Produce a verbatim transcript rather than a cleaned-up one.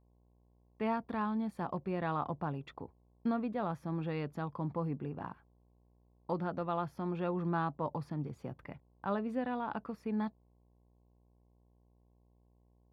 Teatrálne sa opierala o paličku, no videla som, že je celkom pohyblivá. Odhadovala som, že už má po osemdesiatke, ale vyzerala ako si na